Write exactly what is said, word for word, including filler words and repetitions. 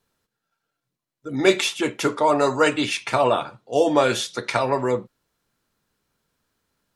The mixture took on a reddish color, almost the color of